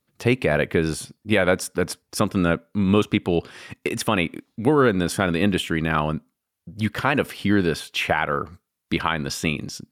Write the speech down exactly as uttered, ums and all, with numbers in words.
take at it, because yeah, that's that's something that most people, it's funny, we're in this kind of the industry now, and you kind of hear this chatter behind the scenes.